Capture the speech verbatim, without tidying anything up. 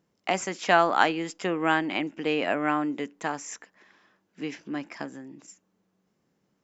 As a child, I used to run and play around the tusk with my cousins.